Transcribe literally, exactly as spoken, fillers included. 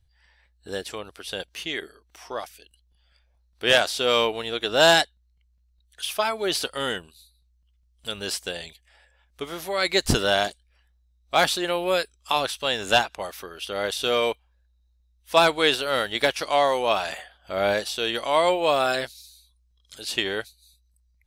and then two hundred percent pure profit. But yeah, so when you look at that, there's five ways to earn on this thing. But before I get to that, actually, you know what? I'll explain that part first. All right, so five ways to earn. You got your R O I. All right, so your R O I is here.